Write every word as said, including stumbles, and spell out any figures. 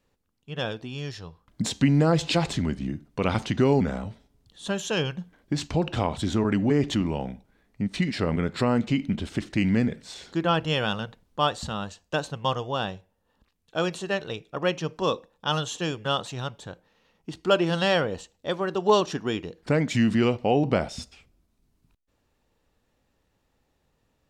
You know, the usual. It's been nice chatting with you, but I have to go now. So soon? This podcast is already way too long. In future, I'm going to try and keep them to fifteen minutes. Good idea, Alan. Bite size. That's the modern way. Oh, incidentally, I read your book, Alan Stoom, Nazi Hunter. It's bloody hilarious. Everyone in the world should read it. Thanks, Uvula. All the best.